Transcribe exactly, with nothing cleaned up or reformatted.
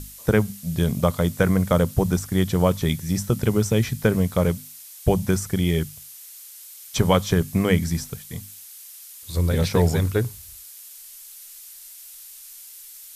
trebuie, dacă ai termeni care pot descrie ceva ce există, trebuie să ai și termeni care pot descrie ceva ce nu există, știi? Să dai niște exemple?